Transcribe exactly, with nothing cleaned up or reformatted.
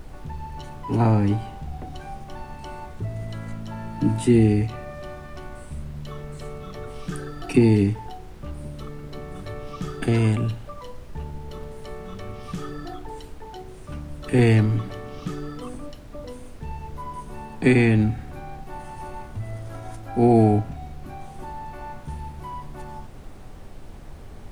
I J K L M N O